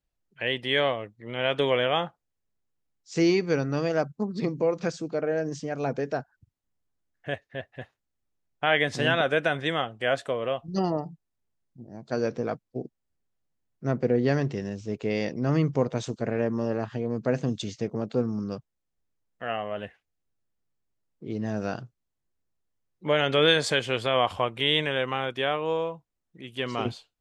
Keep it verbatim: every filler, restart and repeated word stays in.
Ey, tío, ¿no era tu colega? Sí, pero no me la puto importa su carrera de enseñar la teta. Ah, que enseña la teta encima. Qué asco, bro. No, no, cállate la pu... No, pero ya me entiendes, de que no me importa su carrera de modelaje, que me parece un chiste, como a todo el mundo. Ah, vale. Y nada, Bueno, entonces eso, estaba Joaquín, el hermano de Tiago. ¿Y quién sí. más?